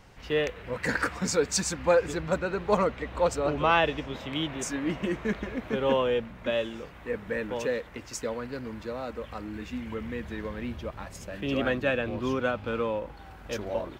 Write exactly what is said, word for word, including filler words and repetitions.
C'è... Oh, che cosa? Cioè, se, se batate buono che cosa? Un mare tipo si vede. Si vede. Però è bello. È bello, cioè, e ci stiamo mangiando un gelato alle cinque e mezza di pomeriggio a San Giovanni. Fini di mangiare ancora, però è buono.